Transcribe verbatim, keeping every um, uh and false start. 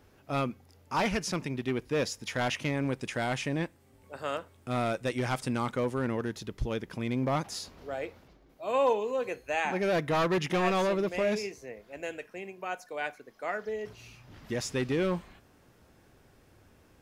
Um, I had something to do with this, the trash can with the trash in it. Uh-huh. Uh, that you have to knock over in order to deploy the cleaning bots. Right. Oh, look at that. Look at that garbage going That's all over the place. Amazing. And then the cleaning bots go after the garbage. Yes, they do.